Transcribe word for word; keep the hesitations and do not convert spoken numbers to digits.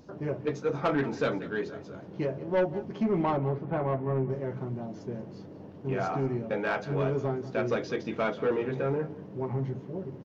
Yeah. It's one hundred seven degrees outside. Yeah, well, keep in mind, most of the time I'm running the aircon downstairs in yeah. the studio. And that's in what? That's like sixty-five square meters down there? one hundred forty.